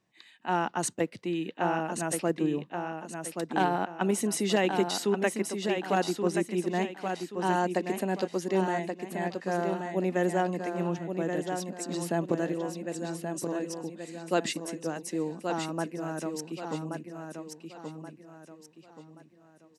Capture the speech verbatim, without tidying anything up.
A aspekty a následujú. A, následujú. A, a myslím si, že aj keď sú a takéto príklady pozitívne, a tak keď sa na to pozrieme nejak univerzálne, tak nemôžeme povedať, že sa nám podarilo zlepšiť situáciu marginálnych rómskych komunít.